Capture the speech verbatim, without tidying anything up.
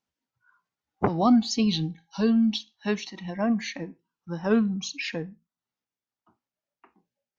For one season, Holmes hosted her own show, "The Holmes Show".